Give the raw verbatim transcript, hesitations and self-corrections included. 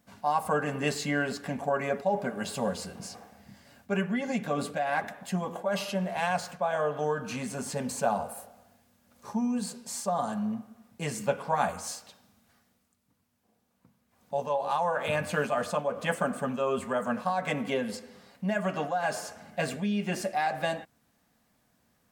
offered in this year's Concordia Pulpit Resources. But it really goes back to a question asked by our Lord Jesus himself. Whose son is the Christ? Although our answers are somewhat different from those Reverend Hagen gives, nevertheless, as we this Advent